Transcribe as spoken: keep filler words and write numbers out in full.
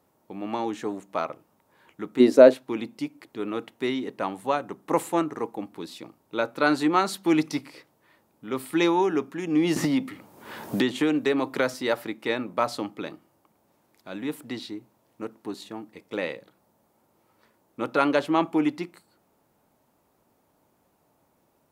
au moment où je vous parle. Le paysage politique de notre pays est en voie de profonde recomposition. La transhumance politique, le fléau le plus nuisible des jeunes démocraties africaines, bat son plein. À l'U F D G, notre position est claire. Notre engagement politique